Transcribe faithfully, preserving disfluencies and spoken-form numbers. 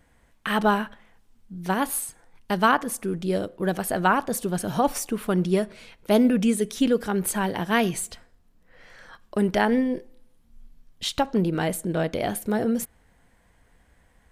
Aber was erwartest du dir oder was erwartest du, was erhoffst du von dir, wenn du diese Kilogrammzahl erreichst? Und dann stoppen die meisten Leute erstmal und müssen